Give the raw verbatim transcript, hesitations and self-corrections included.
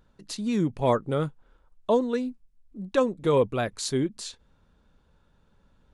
It's you, partner. Only don't go a black suit.